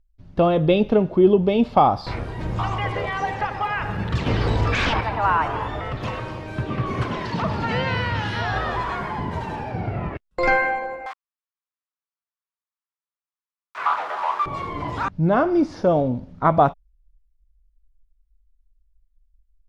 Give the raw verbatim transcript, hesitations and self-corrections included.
Então é bem tranquilo, bem fácil. Vamos desenhar ela escapar! Naquela área. Na missão A Batalha